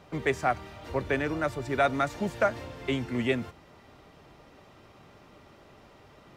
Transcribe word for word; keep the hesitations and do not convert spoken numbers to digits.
Empezar por tener una sociedad más justa e incluyente.